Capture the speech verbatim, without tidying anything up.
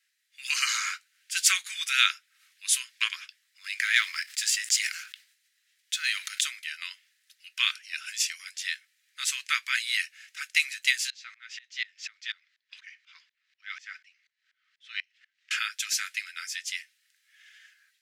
哇，这超酷的啊！我说爸爸，我们应该要买这些剑啊。这有个重点哦，我爸也很喜欢剑。那时候大半夜，他盯着电视上那些剑，想这样 ，OK， 好，我要下定。所以他就下定了那些剑。